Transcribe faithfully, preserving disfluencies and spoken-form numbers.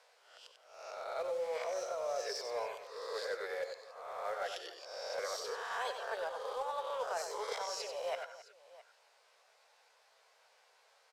あの、青江さんは別のご自宅であがきされます？はい、彼は子供の頃からすごく楽しみで。